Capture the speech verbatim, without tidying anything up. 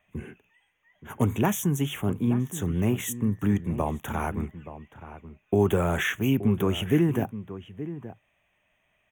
und lassen sich von ihm zum nächsten Blütenbaum tragen oder schweben durch wilde